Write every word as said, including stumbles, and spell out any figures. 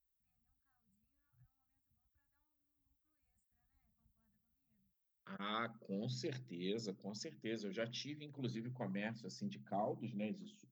vender um caldinho é um momento bom para dar um lucro extra, né? Concorda comigo? Ah, com certeza, com certeza. Eu já tive inclusive comércio, assim, de caldos, né, de